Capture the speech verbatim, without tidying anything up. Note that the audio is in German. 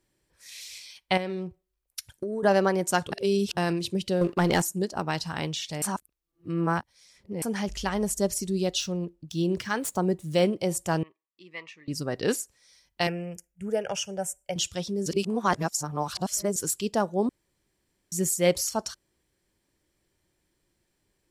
Ähm, oder wenn man jetzt sagt, okay, ich, ähm, ich möchte meinen ersten Mitarbeiter einstellen. Das sind halt kleine Steps, die du jetzt schon gehen kannst, damit, wenn es dann eventually soweit ist, ähm, du dann auch schon das entsprechende noch. Es geht darum, dieses Selbstvertrauen